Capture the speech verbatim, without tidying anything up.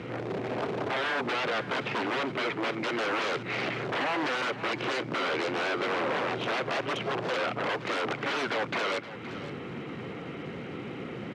Oh, God, I bet she's one person wasn't giving me a red. Oh, man, if they can't put it in there, then so I, I just went there. Okay, but please don't tell it.